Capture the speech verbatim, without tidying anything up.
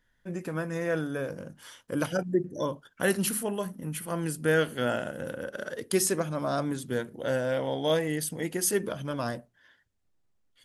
دي كمان هي ال- اللي حبت اه قالت نشوف، والله نشوف عم سباغ آه، كسب احنا مع عم سباغ، آه والله اسمه ايه كسب احنا معاه.